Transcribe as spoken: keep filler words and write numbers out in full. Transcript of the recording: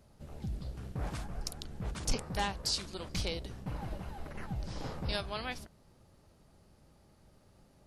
Take that, you little kid. You have one of my friends.